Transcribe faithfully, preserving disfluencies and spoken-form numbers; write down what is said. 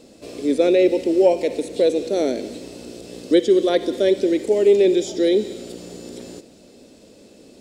He's unable to walk at this present time. Richard would like to thank the recording industry